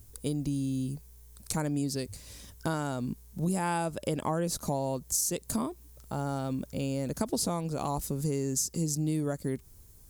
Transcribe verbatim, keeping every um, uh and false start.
indie kind of music. Um, we have an artist called Sitcom, um, and a couple songs off of his his new record